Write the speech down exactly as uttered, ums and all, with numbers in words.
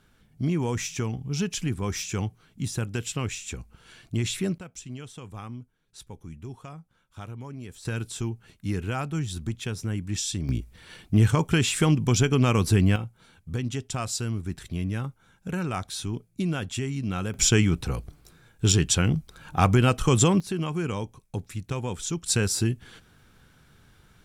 miłością, życzliwością i serdecznością. Niech święta przyniosą wam spokój ducha, harmonię w sercu i radość z bycia z najbliższymi. Niech okres świąt Bożego Narodzenia będzie czasem wytchnienia, relaksu i nadziei na lepsze jutro. Życzę, aby nadchodzący nowy rok obfitował w sukcesy,